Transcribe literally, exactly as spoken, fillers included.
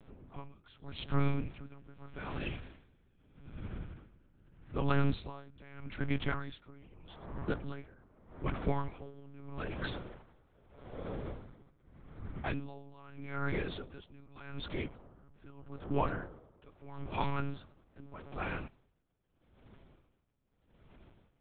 Hummocks were strewn through the river valley. The landslide dammed tributary streams that later would form whole new lakes. And low-lying areas of this new landscape filled with water to form ponds and wetland.